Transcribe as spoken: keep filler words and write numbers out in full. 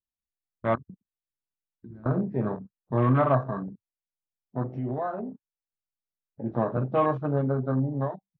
Claro, claramente no. Por una razón. Porque igual, el conocer todos los pensamientos del mundo